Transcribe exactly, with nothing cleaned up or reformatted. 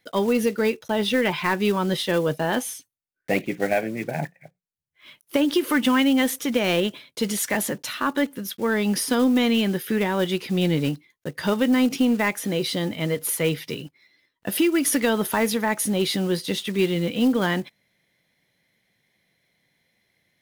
Always a great pleasure to have you on the show with us. Thank you for having me back. Thank you for joining us today to discuss a topic that's worrying so many in the food allergy community, the COVID nineteen vaccination and its safety. A few weeks ago, the Pfizer vaccination was distributed in England.